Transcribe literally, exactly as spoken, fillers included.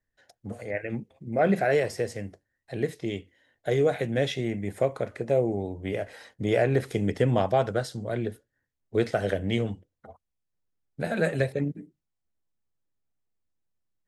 م- يعني مؤلف على اي اساس انت الفت ايه؟ اي واحد ماشي بيفكر كده وبيألف كلمتين مع بعض بس مؤلف ويطلع يغنيهم؟ لا لا، لكن